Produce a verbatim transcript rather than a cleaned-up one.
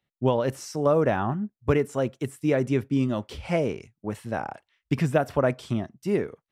well, it's slow down, but it's like, it's the idea of being okay with that, because that's what I can't do.